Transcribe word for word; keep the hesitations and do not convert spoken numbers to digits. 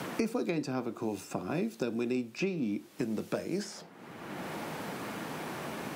If we're going to have a chord five, then we need G in the bass,